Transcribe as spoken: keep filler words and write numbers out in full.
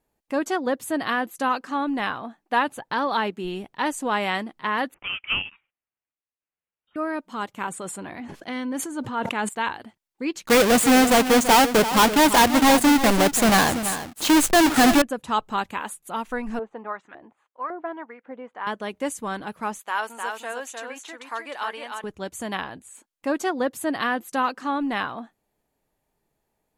Go to libsyn ads dot com now. That's L I B S Y N ads dot com. You're a podcast listener, and this is a podcast ad. Reach great listeners like yourself with podcast advertising from Libsyn Ads. Choose from hundreds of top podcasts offering host endorsements, or run a reproduced ad like this one across thousands, thousands of, shows of shows to reach your target, target audience with Libsyn Ads. Go to libsyn ads dot com now.